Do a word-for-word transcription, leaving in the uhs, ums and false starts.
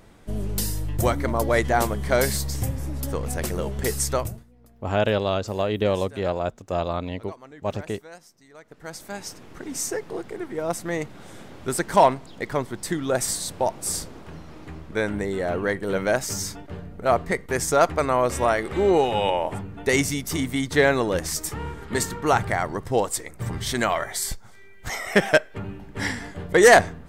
Working my way down the coast, thought I'd take a little pit stop. Vähän erilaisella ideologialla, että täällä on niinku varsinkin... Do you like the press vest? Pretty sick looking if you ask me. There's a con. It comes with two less spots than the uh, regular vests. But I picked this up and I was like, ooh, Daisy T V journalist, Mister Blackout reporting from Chernarus. But yeah,